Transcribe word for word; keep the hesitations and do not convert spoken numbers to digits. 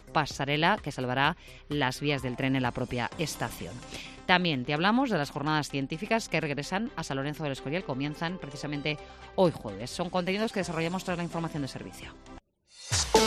pasarela que salvará las vías del tren en la propia estación. También te hablamos de las jornadas científicas que regresan a San Lorenzo del Escorial, comienzan precisamente hoy jueves. Son contenidos que desarrollamos tras la información de servicio.